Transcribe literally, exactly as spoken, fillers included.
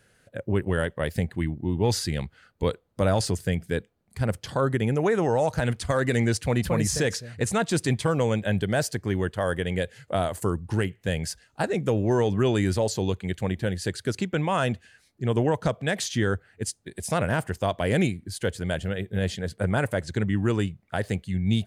where I, I think we, we will see them. But but I also think that kind of targeting, in the way that we're all kind of targeting this twenty twenty-six, yeah. It's not just internal and, and domestically we're targeting it uh, for great things. I think the world really is also looking at twenty twenty-six, because keep in mind, you know, the World Cup next year, it's it's not an afterthought by any stretch of the imagination. As a matter of fact, it's going to be really, I think, unique